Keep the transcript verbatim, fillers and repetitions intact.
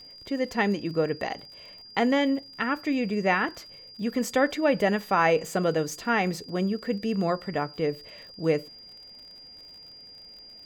to the time that you go to bed. And then after you do that, you can start to identify some of those times when you could be more productive with